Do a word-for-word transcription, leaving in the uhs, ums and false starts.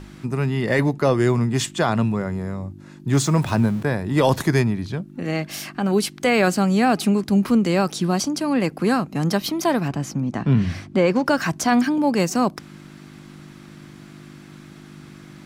들은 이 애국가 외우는 게 쉽지 않은 모양이에요. 뉴스는 봤는데 이게 어떻게 된 일이죠? 네, 한 오십 대 여성이요. 중국 동포인데요. 기화 신청을 냈고요. 면접 심사를 받았습니다. 음. 네, 애국가 가창 항목에서